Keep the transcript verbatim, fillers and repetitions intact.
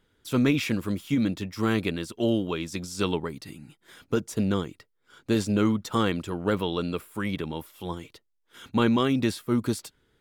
Transformation from human to dragon is always exhilarating, but tonight, there's no time to revel in the freedom of flight. My mind is focused